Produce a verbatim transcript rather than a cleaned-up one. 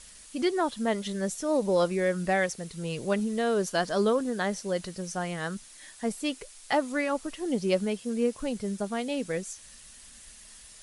He did not mention a syllable of your embarrassment to me, when he knows that, alone and isolated as I am, I seek every opportunity of making the acquaintance of my neighbours."